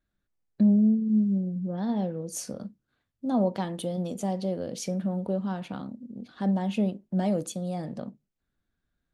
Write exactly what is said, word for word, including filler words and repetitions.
嗯，原来如此。那我感觉你在这个行程规划上还蛮是蛮有经验的。